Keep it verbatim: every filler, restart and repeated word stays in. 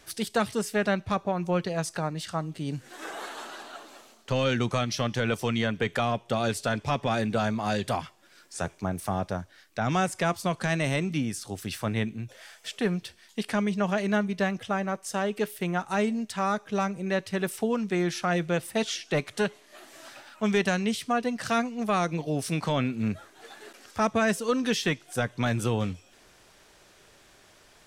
Ich dachte, es wäre dein Papa und wollte erst gar nicht rangehen. Toll, du kannst schon telefonieren, begabter als dein Papa in deinem Alter, sagt mein Vater. Damals gab's noch keine Handys, rufe ich von hinten. Stimmt, ich kann mich noch erinnern, wie dein kleiner Zeigefinger einen Tag lang in der Telefonwählscheibe feststeckte und wir dann nicht mal den Krankenwagen rufen konnten. Papa ist ungeschickt, sagt mein Sohn.